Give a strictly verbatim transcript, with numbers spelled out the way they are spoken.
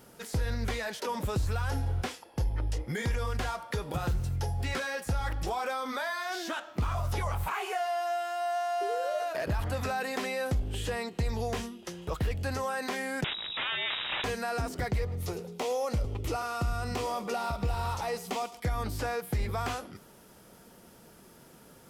Sind wie ein stumpfes Land, müde und abgebrannt. Die Welt sagt, what a man. Shut mouth, you're a fire. Er dachte, Wladimir schenkt ihm Ruhm, doch kriegte nur ein Mühe. Den Alaska-Gipfel ohne Plan, nur bla bla, Eis, Wodka und Selfie waren.